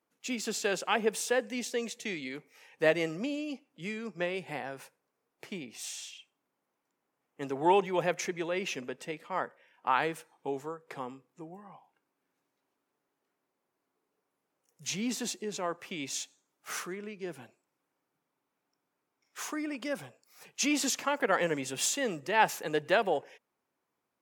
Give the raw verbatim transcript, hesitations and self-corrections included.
Jesus says, I have said these things to you, that in me you may have peace. In the world you will have tribulation, but take heart. I've overcome the world. Jesus is our peace, freely given. Freely given. Jesus conquered our enemies of sin, death, and the devil.